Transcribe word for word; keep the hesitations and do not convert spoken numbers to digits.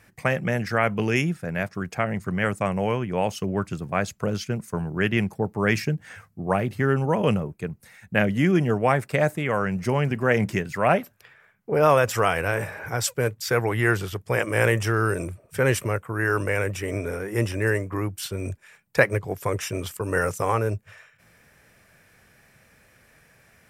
plant manager, I believe, and after retiring from Marathon Oil, you also worked as a vice president for Meridian Corporation right here in Roanoke. And now you and your wife, Kathy, are enjoying the grandkids, right? Well, that's right. I, I spent several years as a plant manager and finished my career managing uh, engineering groups and technical functions for Marathon. And